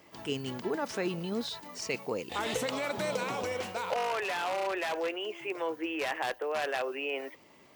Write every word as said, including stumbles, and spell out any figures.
que ninguna fake news se cuela. A enseñarte la verdad. Hola, hola, buenísimos días a toda la audiencia.